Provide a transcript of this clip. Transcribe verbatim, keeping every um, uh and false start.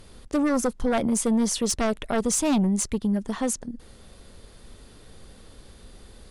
The rules of politeness in this respect are the same in speaking of the husband.